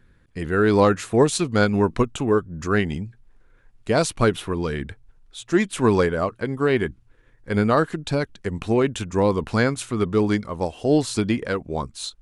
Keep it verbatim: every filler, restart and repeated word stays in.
A very large force of men were put to work draining, gas pipes were laid, streets were laid out and graded, and an architect employed to draw the plans for the building of a whole city at once.